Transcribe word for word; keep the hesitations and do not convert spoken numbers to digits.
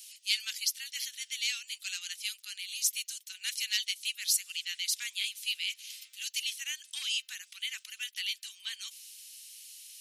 y el Magistral de Ajedrez de León, en colaboración con el Instituto Nacional de Ciberseguridad de España, INCIBE, lo utilizarán hoy para poner a prueba el talento humano